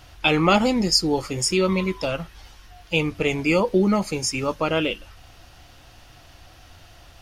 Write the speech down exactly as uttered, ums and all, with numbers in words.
Al margen de su ofensiva militar, emprendió una ofensiva paralela.